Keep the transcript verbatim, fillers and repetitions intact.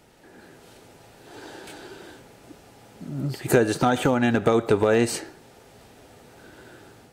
Because it's not showing in about device.